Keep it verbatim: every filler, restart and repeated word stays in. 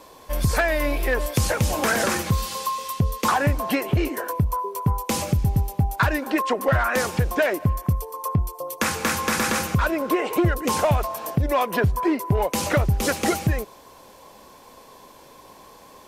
Pain is temporary. I didn't get here. I didn't get to where I am today. I didn't get here because, you know, I'm just deep or because just good things.